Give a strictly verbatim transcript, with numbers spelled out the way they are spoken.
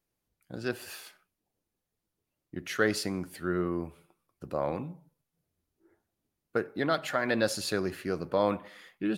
As if you're tracing through the bone, but you're not trying to necessarily feel the bone. You're